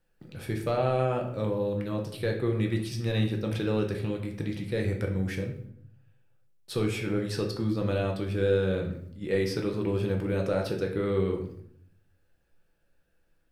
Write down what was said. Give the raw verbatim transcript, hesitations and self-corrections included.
FIFA uh, měla teďka jako největší změny, že tam přidali technologii, které říkají Hypermotion, což ve výsledku znamená to, že E A se rozhodlo, že nebude natáčet jako